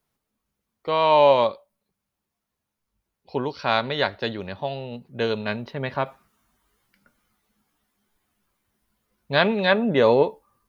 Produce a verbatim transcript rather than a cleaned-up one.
ก็ คุณลูกค้าไม่อยากจะอยู่ในห้องเดิมนั้นใช่ไหมครับ? งั้น งั้นเดี๋ยว